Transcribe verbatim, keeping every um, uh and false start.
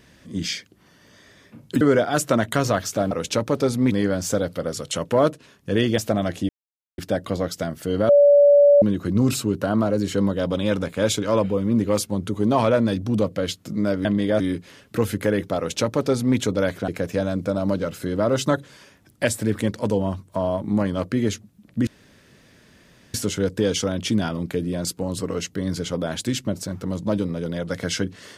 is. Jövőre Astana Kazaksztános csapat, az mi néven szerepel ez a csapat. Régen Astanának hívták Kazaksztán fővel. Mondjuk, hogy Nur-Szultán, már ez is önmagában érdekes, hogy alapból mindig azt mondtuk, hogy na, ha lenne egy Budapest nevű, még átű profi kerékpáros csapat, az micsoda reklámot jelentene a magyar fővárosnak. Ezt egyébként adom a, a mai napig, és biztos, hogy a té el során csinálunk egy ilyen szponzoros pénzes adást is, mert szerintem az nagyon-nagyon érdekes, hogy